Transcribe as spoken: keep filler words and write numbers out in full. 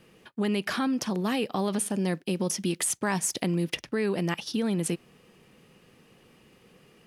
when they come to light, all of a sudden they're able to be expressed and moved through, and that healing is a